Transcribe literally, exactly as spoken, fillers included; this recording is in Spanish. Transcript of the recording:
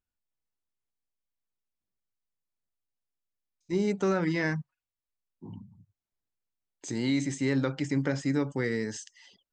Sí, todavía. Sí, sí, sí, el Loki siempre ha sido pues